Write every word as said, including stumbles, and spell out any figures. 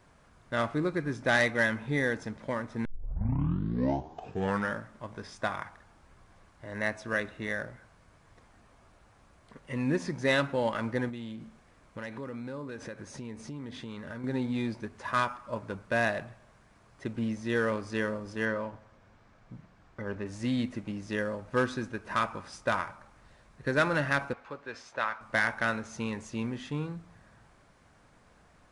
Now if we look at this diagram here, it's important to know the corner of the stock, and that's right here. In this example, I'm going to be, when I go to mill this at the C N C machine, I'm going to use the top of the bed to be zero, zero, zero, or the Z to be zero versus the top of stock, because I'm going to have to put this stock back on the C N C machine.